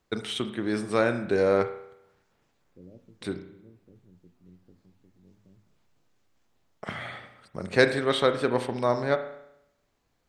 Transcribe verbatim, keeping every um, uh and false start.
bestimmt gewesen sein, der, den, man kennt ihn wahrscheinlich aber vom Namen her.